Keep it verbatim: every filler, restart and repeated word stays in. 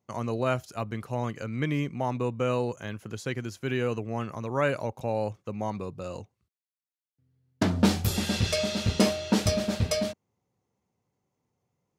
on the left, I've been calling a mini Mambo bell, and for the sake of this video, the one on the right, I'll call the Mambo bell.